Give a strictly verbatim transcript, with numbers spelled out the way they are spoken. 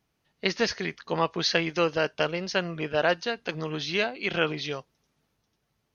És descrit com a posseïdor de talents en lideratge, tecnologia i religió.